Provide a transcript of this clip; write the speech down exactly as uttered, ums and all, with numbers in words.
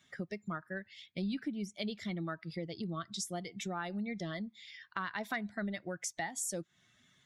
Copic marker. Now you could use any kind of marker here that you want. Just let it dry when you're done. Uh, I find permanent works best. So